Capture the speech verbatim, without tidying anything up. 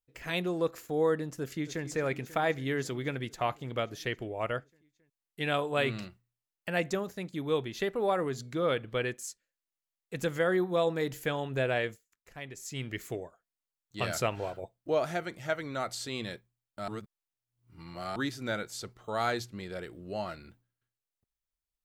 kind of look forward into the future and say, like, in five years, are we going to be talking about The Shape of Water? You know, like, mm. and I don't think you will be. Shape of Water was good, but it's it's a very well-made film that I've kind of seen before yeah. on some level. Well, having having not seen it, uh, the reason that it surprised me that it won